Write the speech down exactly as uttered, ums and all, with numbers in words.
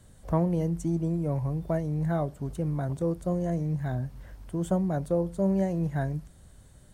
同年，吉林永恒观银号组建满洲中央银行，竹松满洲中央银行